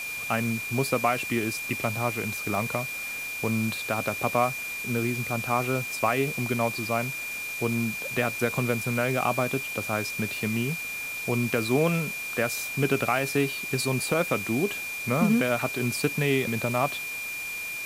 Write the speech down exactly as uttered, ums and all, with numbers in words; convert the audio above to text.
Ein Musterbeispiel ist die Plantage in Sri Lanka. Und da hat der Papa eine Riesenplantage, zwei, um genau zu sein. Und der hat sehr konventionell gearbeitet, das heißt mit Chemie. Und der Sohn, der ist Mitte dreißig, ist so ein Surfer-Dude. Ne? Mhm. Der hat in Sydney im Internat